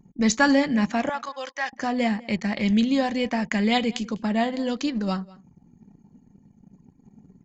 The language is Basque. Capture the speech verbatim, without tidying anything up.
Bestalde, Nafarroako Gorteak kalea eta Emilio Arrieta kalearekiko paraleloki doa.